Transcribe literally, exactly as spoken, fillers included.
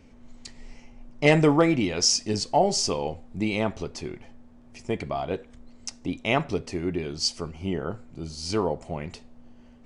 And the radius is also the amplitude. If you think about it, the amplitude is from here, the zero point,